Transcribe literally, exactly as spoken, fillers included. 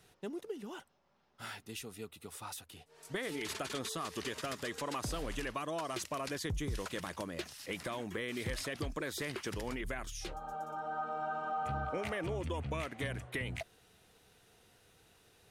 É muito melhor. Ai, deixa eu ver o que, que eu faço aqui. Benny está cansado de tanta informação e de levar horas para decidir o que vai comer. Então Benny recebe um presente do universo. Um menu do Burger King.